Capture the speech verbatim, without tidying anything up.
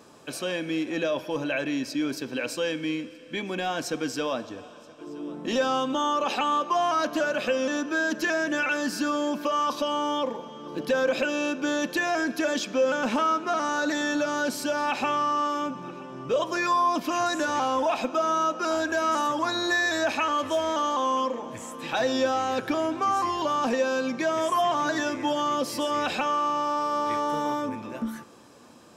عصيمي إلى أخوه العريس يوسف العصيمي بمناسبة زواجه. يا مرحبا ترحيب تنعز وفخر، ترحيب تشبه مالي السحاب، بضيوفنا واحبابنا واللي حضر، حياكم الله يا القرايب والصحاب.